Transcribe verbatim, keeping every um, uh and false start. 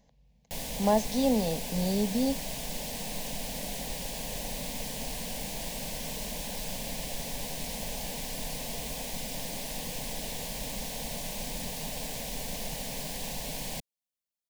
Мозги мне не еби.